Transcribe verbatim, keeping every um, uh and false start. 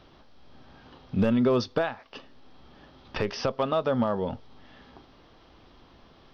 Then it goes back, picks up another marble.